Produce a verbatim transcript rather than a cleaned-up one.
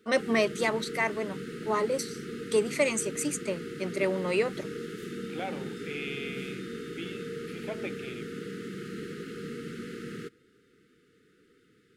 me metí a buscar, bueno, ¿cuál es, qué diferencia existe entre uno y otro? Claro, eh, fíjate que